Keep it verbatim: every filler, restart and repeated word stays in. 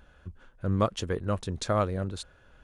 and much of it not entirely understood.